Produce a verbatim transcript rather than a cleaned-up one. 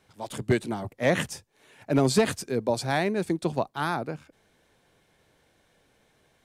Wat gebeurt er nou ook echt? En dan zegt uh, Bas Heijnen, dat vind ik toch wel aardig.